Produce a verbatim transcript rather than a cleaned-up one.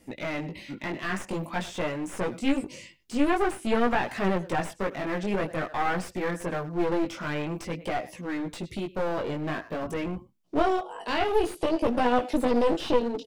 and and asking questions. So do you do you ever feel that kind of desperate energy, like there are spirits that are really trying to get through to people in that building? Well, I always think about, because I mentioned